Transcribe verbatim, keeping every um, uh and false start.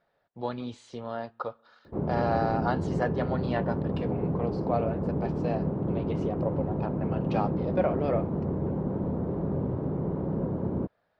buonissimo, ecco. Eh, anzi sa di ammoniaca perché comunque lo squalo in sé per sé non è che sia proprio una carne mangiabile, però loro